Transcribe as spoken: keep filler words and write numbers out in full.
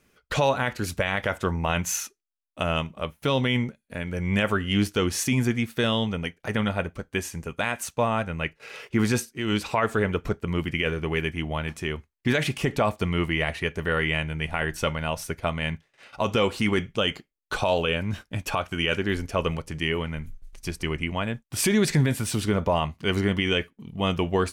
call actors back after months um, of filming and then never use those scenes that he filmed. And like, I don't know how to put this into that spot. And like, he was just, it was hard for him to put the movie together the way that he wanted to. He was actually kicked off the movie actually at the very end, and they hired someone else to come in. Although he would like call in and talk to the editors and tell them what to do and then just do what he wanted. The studio was convinced this was going to bomb. It was going to be like one of the worst